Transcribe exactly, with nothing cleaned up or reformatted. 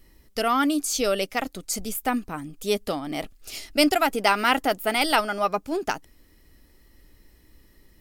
elettronici o le cartucce di stampanti e toner. Bentrovati da Marta Zanella a una nuova puntata.